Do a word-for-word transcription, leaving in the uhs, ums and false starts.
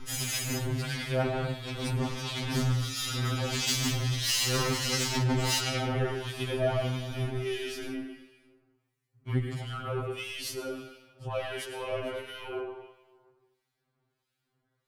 These uh, players will ever know.